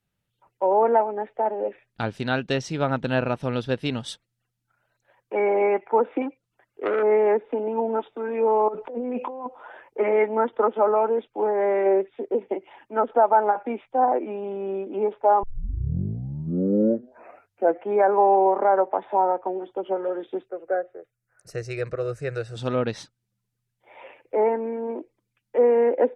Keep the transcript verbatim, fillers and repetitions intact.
Hola, buenas tardes. ¿Al final te sí van a tener razón los vecinos? Eh, pues sí, eh, sin ningún estudio técnico, eh, nuestros olores pues eh, nos daban la pista y, y estábamos... que aquí algo raro pasaba con estos olores y estos gases. ¿Se siguen produciendo esos olores? Eh, eh, es,